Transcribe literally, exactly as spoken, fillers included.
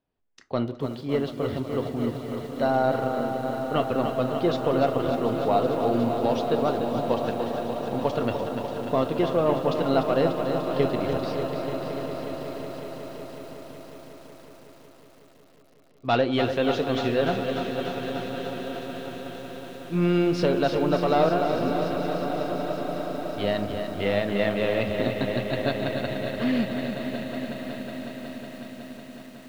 Cuando tú quieres, por ejemplo, juntar... No, perdón, cuando tú quieres colgar, por ejemplo, un cuadro o un póster, ¿vale? Un póster, un póster mejor. Cuando tú quieres colgar un póster en la pared, ¿qué utilizas? ¿Vale? ¿Y el celo se considera? Mm, la segunda palabra. Bien, bien, bien, bien, bien.